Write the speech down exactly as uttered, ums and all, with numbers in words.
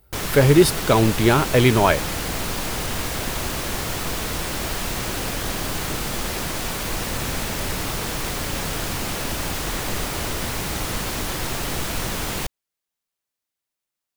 فہرست کاؤنٹیاں الینوائے